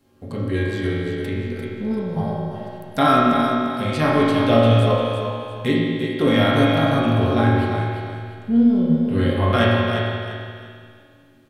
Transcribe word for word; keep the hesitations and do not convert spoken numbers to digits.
我跟别人是有一定的。嗯。哦，当然，等一下会提到就是说，哎哎，对啊，但那他如果赖皮，嗯，对，好赖皮赖皮，